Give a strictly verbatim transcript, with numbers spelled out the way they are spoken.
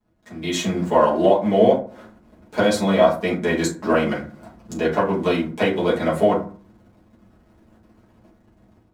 condition for a lot more. Personally, I think they're just dreaming. They're probably people that can afford